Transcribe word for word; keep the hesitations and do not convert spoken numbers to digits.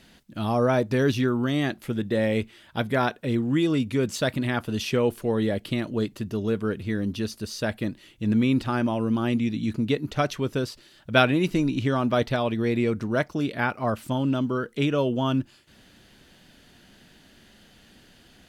All right, there's your rant for the day. I've got a really good second half of the show for you. I can't wait to deliver it here in just a second. In the meantime, I'll remind you that you can get in touch with us about anything that you hear on Vitality Radio directly at our phone number, eight oh one